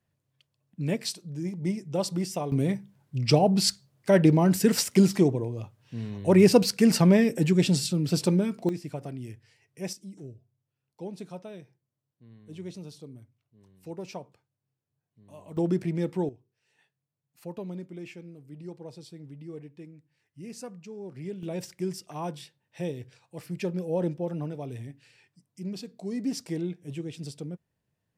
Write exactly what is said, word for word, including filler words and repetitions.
Next दस बीस साल में जॉब्स का डिमांड सिर्फ स्किल्स के ऊपर होगा, hmm. और ये सब स्किल्स हमें एजुकेशन सिस्टम सिस्टम में कोई सिखाता नहीं है. एस ई ओ कौन सिखाता है एजुकेशन सिस्टम में? Photoshop, Adobe premiere pro, photo manipulation, video processing, video editing, ये सब जो रियल लाइफ स्किल्स आज है और फ्यूचर में और इम्पोर्टेंट होने वाले हैं, इनमें से कोई भी स्किल एजुकेशन सिस्टम में